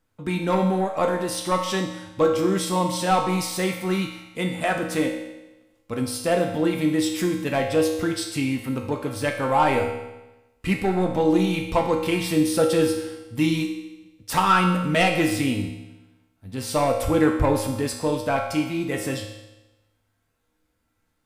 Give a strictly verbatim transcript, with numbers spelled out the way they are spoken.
be no more utter destruction, but Jerusalem shall be safely inhabited. But instead of believing this truth that I just preached to you from the book of Zechariah, people will believe publications such as the Time magazine. I just saw a Twitter post from Disclosed dot T V that says